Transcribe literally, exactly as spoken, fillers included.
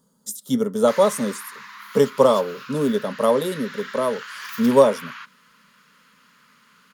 кибербезопасность, предправу, ну или там правлению, предправу, неважно.